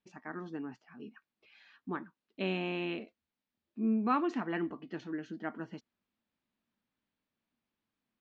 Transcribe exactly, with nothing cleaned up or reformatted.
sacarlos de nuestra vida. Bueno, eh, vamos a hablar un poquito sobre los ultraprocesados.